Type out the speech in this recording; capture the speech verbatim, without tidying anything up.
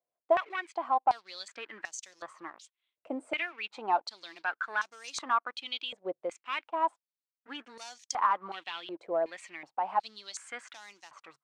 that wants to help our real estate investor listeners. Consider reaching out to learn about collaboration opportunities with this podcast. We'd love to add more value to our listeners by having you assist our investors